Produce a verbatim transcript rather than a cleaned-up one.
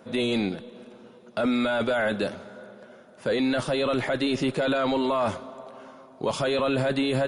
الدين. أما بعد، فإن خير الحديث كلام الله، وخير الهدي